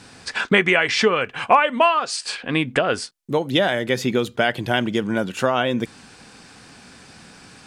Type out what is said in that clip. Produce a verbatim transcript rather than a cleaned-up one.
Maybe I should. I must! And he does. Well, yeah, I guess he goes back in time to give it another try, and the